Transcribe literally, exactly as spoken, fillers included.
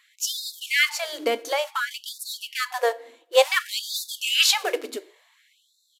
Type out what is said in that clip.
Dead line പാലിക്കാൻ സാധിക്കാത്തത് എന്നെ ദേഷ്യം പിടിപ്പിച്ചു.